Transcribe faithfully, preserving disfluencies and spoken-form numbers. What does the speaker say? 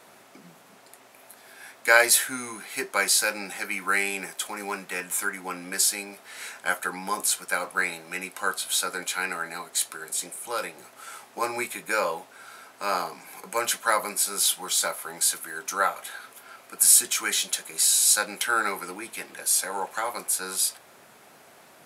Guys who hit by sudden heavy rain, twenty-one dead, thirty-one missing. After months without rain, many parts of southern China are now experiencing flooding. One week ago, um, a bunch of provinces were suffering severe drought. But the situation took a sudden turn over the weekend as several provinces